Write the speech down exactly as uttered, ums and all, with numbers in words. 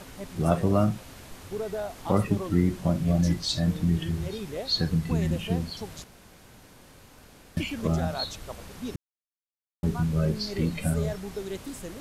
Lavalan forty-three point one eight centimeters, seventeen inches. Glass, lights, decal.